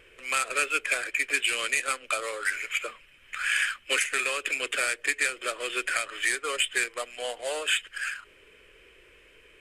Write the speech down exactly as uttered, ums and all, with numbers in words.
معرض تهدید جانی هم قرار گرفتم. مشکلات متعددی از لحاظ تغذیه داشته و ماهاش